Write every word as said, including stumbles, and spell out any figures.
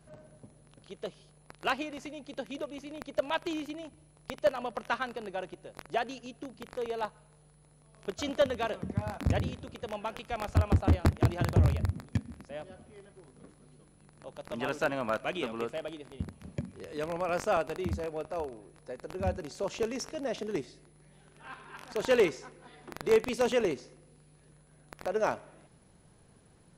Kita lahir di sini, kita hidup di sini, kita mati di sini. Kita nak mempertahankan negara kita. Jadi itu kita ialah pecinta negara. Jadi itu kita membangkitkan masalah-masalah yang, yang dihadapi oleh rakyat. Saya oh, kata penjelasan dengan bagi, okay, saya bagi di sini. Yang Muhammad Rasa tadi saya mau tahu, saya terdengar tadi sosialis ke nasionalis? Sosialis. D A P sosialis. Tak dengar?